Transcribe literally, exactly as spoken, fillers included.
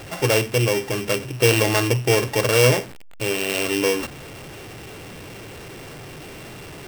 por ahí te lo contacto, te lo mando por correo, eh, los